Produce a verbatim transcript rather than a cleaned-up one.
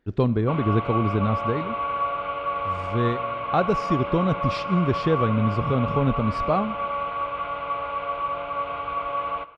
סרטון ביום, בגלל זה קראו לזה נאס דיילי, ועד הסרטון ה-תשעים ושבע, אם אני זוכר נכון את המספר,